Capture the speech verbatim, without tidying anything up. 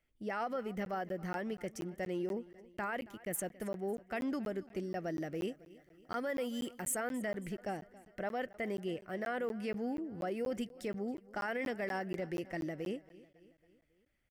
ಯಾವ ವಿಧವಾದ ಧಾರ್ಮಿಕ ಚಿಂತನೆಯೋ ತಾರ್ಕಿಕ ಸತ್ವವೋ ಕಂಡುಬರುತ್ತಿಲ್ಲವಲ್ಲವೇ? ಅವನ ಈ ಅಸಾಂದರ್ಭಿಕ ಪ್ರವರ್ತನೆಗೆ ಅನಾರೋಗ್ಯವೂ ವಯೋಧಿಕ್ಯವೂ ಕಾರಣಗಳಾಗಿರಬೇಕಲ್ಲವೇ?